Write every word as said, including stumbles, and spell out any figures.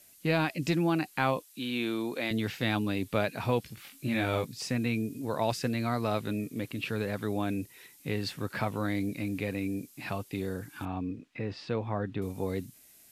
Yeah, I didn't want to out you and your family, but I hope, you know, sending, we're all sending our love and making sure that everyone is recovering and getting healthier. Um, it is so hard to avoid